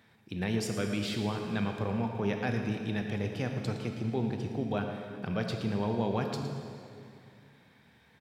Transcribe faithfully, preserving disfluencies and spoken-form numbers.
inayosababishwa na maporomoko ya ardhi inapelekea kutokea kimbunga kikubwa ambacho kinawaua watu